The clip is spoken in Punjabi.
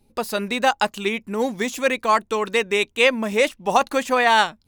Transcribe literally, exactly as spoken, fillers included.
ਪਸੰਦੀਦਾ ਅਥਲੀਟ ਨੂੰ ਵਿਸ਼ਵ ਰਿਕਾਰਡ ਤੋੜਦੇ ਦੇਖ ਕੇ ਮਹੇਸ਼ ਬਹੁਤ ਖੁਸ਼ ਹੋਇਆ।